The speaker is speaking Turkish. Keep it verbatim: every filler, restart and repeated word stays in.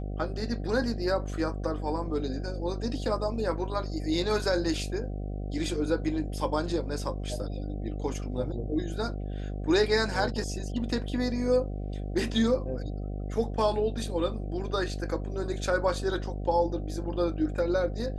Hani dedi bu ne dedi ya fiyatlar falan böyle dedi. O da dedi ki adam da ya buralar yeni özelleşti. Giriş özel bir Sabancı'ya ne satmışlar yani bir koç kurumlarına. O yüzden buraya gelen herkes siz gibi tepki veriyor ve diyor evet. Çok pahalı olduğu için oranın burada işte kapının önündeki çay bahçeleri çok pahalıdır bizi burada da dürterler diye